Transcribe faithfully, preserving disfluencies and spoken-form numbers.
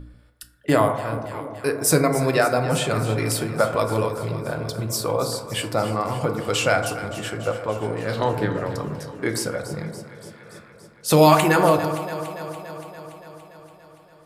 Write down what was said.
Ja, szerintem amúgy Ádám most jön az a rész, hogy beplagolok mindent, mit szólsz, és utána hagyjuk a srácoknak is, hogy beplagolják. Oké, okay, amit ők szeretnék. Szóval aki nem ad...